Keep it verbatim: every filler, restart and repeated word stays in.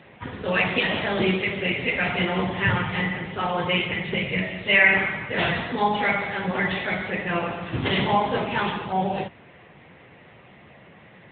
So I can't tell you if they pick up in Old Town and consolidate and take it there. There are small trucks and large trucks that go. And it also counts all the